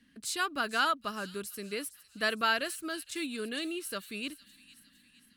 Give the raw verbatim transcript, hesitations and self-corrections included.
بادشاہ بھگا بہادُر سٕنٛدِس دربارس منٛز چھُ یونٲنی سٔفیٖر۔